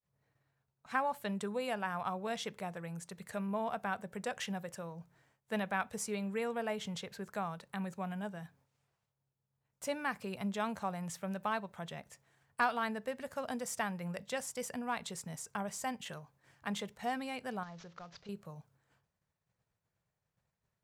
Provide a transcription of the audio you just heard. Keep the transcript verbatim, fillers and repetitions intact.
How often do we allow our worship gatherings to become more about the production of it all than about pursuing real relationships with God and with one another? Tim Mackie and John Collins from the Bible Project outline the biblical understanding that justice and righteousness are essential and should permeate the lives of God's people.